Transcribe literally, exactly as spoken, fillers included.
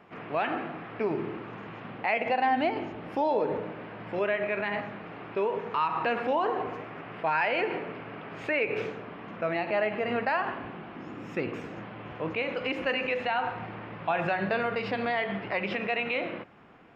One two, add करना है हमें फोर, फोर ऐड करना है, तो आफ्टर फोर फाइव सिक्स, तो हम यहाँ क्या राइट करेंगे बेटा सिक्स। ओके, तो इस तरीके से आप हॉरिजॉन्टल नोटेशन में एडिशन करेंगे।